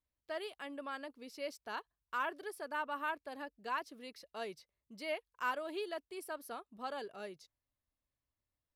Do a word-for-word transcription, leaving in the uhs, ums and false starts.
तरि अण्डमानक विशेषता आर्द्र सदाबहार तरहक गाछ वृक्ष अछि जे आरोही लत्ती सबसँ भरल अछि।